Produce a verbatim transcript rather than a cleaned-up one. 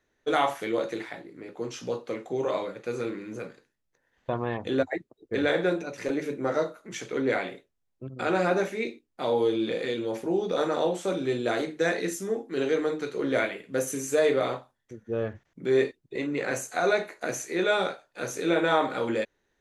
بيلعب في الوقت الحالي، ما يكونش بطل كورة أو اعتزل من زمان. تمام. اللعيب اوكي. اللعيب ده أنت هتخليه في دماغك، مش هتقولي عليه. مم. أنا هدفي أو ال- المفروض أنا أوصل للعيب ده اسمه من غير ما أنت تقولي عليه. بس إزاي بقى؟ ازاي؟ بإني أسألك أسئلة أسئلة نعم أو لا.